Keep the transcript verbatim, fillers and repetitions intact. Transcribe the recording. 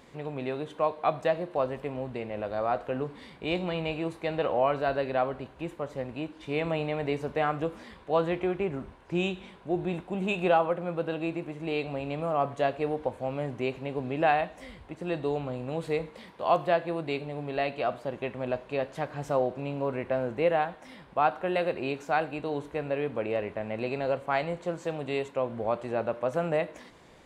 अपने को मिली होगी। स्टॉक अब जाके पॉजिटिव मूव देने लगा। बात कर लूँ एक महीने की, उसके अंदर और ज़्यादा गिरावट इक्कीस परसेंट की। छः महीने में देख सकते हैं आप जो पॉजिटिविटी थी वो बिल्कुल ही गिरावट में बदल गई थी पिछले एक महीने में, और अब जाके वो परफॉर्मेंस देखने को मिला है पिछले दो महीनों से। तो अब जाके वो देखने को मिला है कि अब सर्किट में लग के अच्छा खासा ओपनिंग और रिटर्न दे रहा है। बात कर ले अगर एक साल की, तो उसके अंदर भी बढ़िया रिटर्न है। लेकिन अगर फाइनेंशियल से मुझे ये स्टॉक बहुत ही ज़्यादा पसंद है।